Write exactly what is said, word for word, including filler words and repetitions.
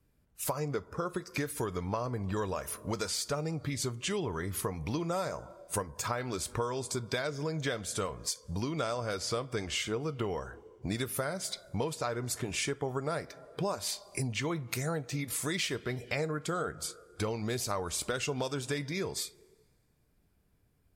Find the perfect gift for the mom in your life with a stunning piece of jewelry from Blue Nile. From timeless pearls to dazzling gemstones, Blue Nile has something she'll adore. Need it fast? Most items can ship overnight. Plus, enjoy guaranteed free shipping and returns. Don't miss our special Mother's Day deals.